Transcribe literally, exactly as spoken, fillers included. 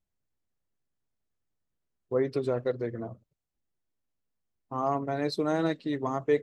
वही तो जाकर देखना। हाँ मैंने सुना है ना कि वहाँ पे एक